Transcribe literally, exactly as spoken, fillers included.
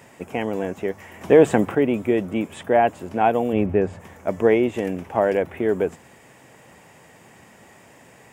the camera lens here, there are some pretty good deep scratches. Not only this abrasion part up here, but